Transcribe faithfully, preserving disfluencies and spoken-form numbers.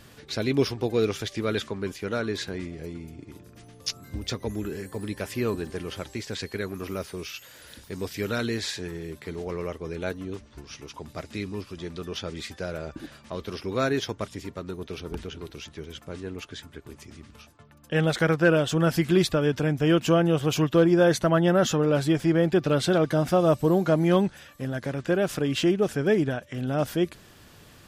salimos un poco de los festivales convencionales, hay, hay mucha comun- comunicación entre los artistas, se crean unos lazos emocionales eh, que luego a lo largo del año pues los compartimos, pues, yéndonos a visitar a, a otros lugares o participando en otros eventos en otros sitios de España en los que siempre coincidimos. En las carreteras, una ciclista de treinta y ocho años resultó herida esta mañana sobre las diez y veinte tras ser alcanzada por un camión en la carretera Freixeiro-Cedeira, en la A C E C